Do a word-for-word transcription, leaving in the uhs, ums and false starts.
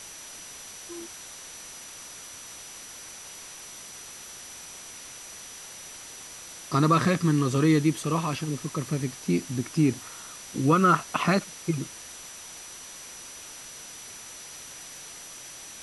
انا بقى خايف من النظريه دي بصراحه، عشان بفكر فيها في كتير بكتير، وانا حاسس كده.